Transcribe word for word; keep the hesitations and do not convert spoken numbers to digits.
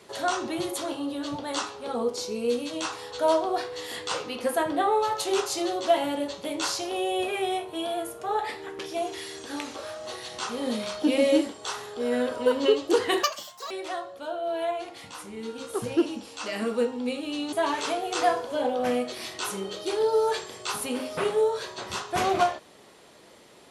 come between you and your chick. Go, baby, cause I know I treat you better than she is. Boy, I can't, oh, yeah, yeah, yeah, mm-hmm. Can't help but wait till you see that with me. I can't help but wait till you see you.